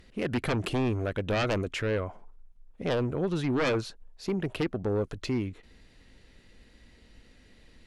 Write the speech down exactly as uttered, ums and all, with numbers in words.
He had become keen, like a dog on the trail, and, old as he was, seemed incapable of fatigue.